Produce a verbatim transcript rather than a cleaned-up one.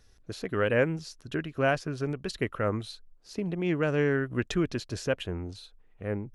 The cigarette ends, the dirty glasses, and the biscuit crumbs seemed to me rather gratuitous deceptions, and